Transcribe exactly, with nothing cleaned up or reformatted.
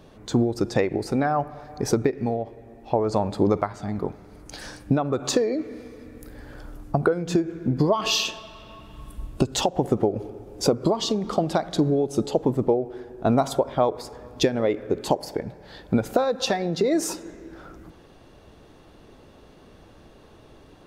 towards the table. So now it's a bit more horizontal, the bat angle. Number two, I'm going to brush the top of the ball. So brushing contact towards the top of the ball, and that's what helps generate the topspin. And the third change is